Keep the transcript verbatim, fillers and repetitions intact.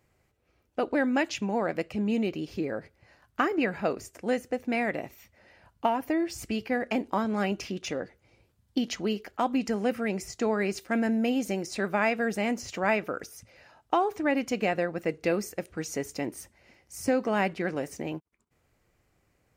But we're much more of a community here. I'm your host, Lisbeth Meredith, author, speaker, and online teacher. Each week, I'll be delivering stories from amazing survivors and strivers, all threaded together with a dose of persistence. So glad you're listening.